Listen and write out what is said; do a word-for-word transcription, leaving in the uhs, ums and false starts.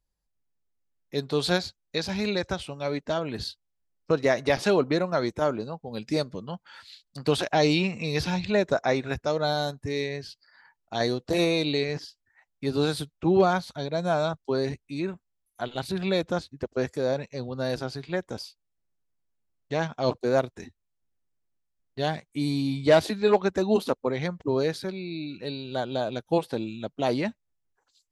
Entonces, esas isletas son habitables. Pues ya, ya se volvieron habitables, ¿no? Con el tiempo, ¿no? Entonces, ahí en esas isletas hay restaurantes, hay hoteles, y entonces si tú vas a Granada, puedes ir a las isletas y te puedes quedar en una de esas isletas, ¿ya? A hospedarte. ¿Ya? Y ya si de lo que te gusta, por ejemplo, es el, el- la, la- la costa, el- la playa,